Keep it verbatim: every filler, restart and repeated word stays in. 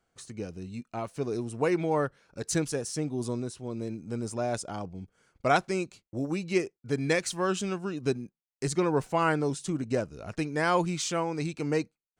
together. You, I feel like it was way more attempts at singles on this one than than his last album. But I think when we get the next version of Re- the, it's going to refine those two together. I think now he's shown that he can make